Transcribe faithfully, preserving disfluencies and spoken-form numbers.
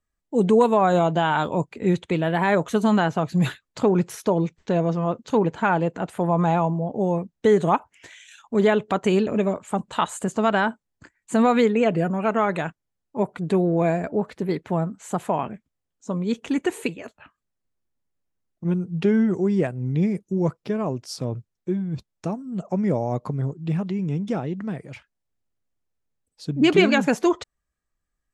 Och då var jag där och utbildade. Det här är också en sån där sak som jag är otroligt stolt över, som var otroligt härligt att få vara med om och, och bidra och hjälpa till. Och det var fantastiskt att vara där. Sen var vi lediga några dagar och då eh, åkte vi på en safari som gick lite fel. Men du och Jenny åker alltså utan, om jag kommer ihåg, ni hade ju ingen guide med er. Så det du... blev ganska stort.